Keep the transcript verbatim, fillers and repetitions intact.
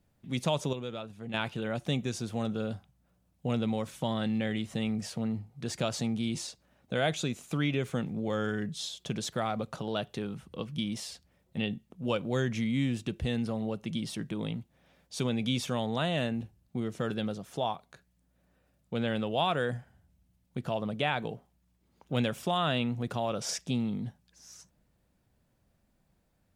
We talked a little bit about the vernacular. I think this is one of the one of the more fun, nerdy things when discussing geese. There are actually three different words to describe a collective of geese, and it, what word you use depends on what the geese are doing. So when the geese are on land, we refer to them as a flock. When they're in the water, we call them a gaggle. When they're flying, we call it a skein.